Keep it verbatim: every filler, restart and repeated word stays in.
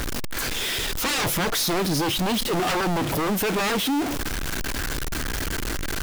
Firefox sollte sich nicht in allem mit Chrome vergleichen.